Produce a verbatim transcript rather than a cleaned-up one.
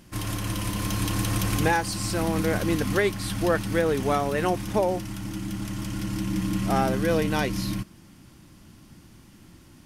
master cylinder. I mean, the brakes work really well. They don't pull. Uh, they're really nice.